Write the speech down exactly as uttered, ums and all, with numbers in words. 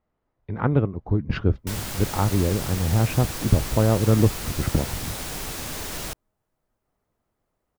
In anderen okkulten Schriften wird Ariel eine Herrschaft über Feuer oder Luft zugesprochen.